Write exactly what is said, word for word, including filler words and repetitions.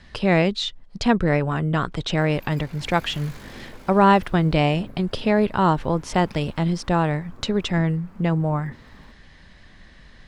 carriage, a temporary one, not the chariot under construction, arrived one day and carried off old Sedley and his daughter to return no more.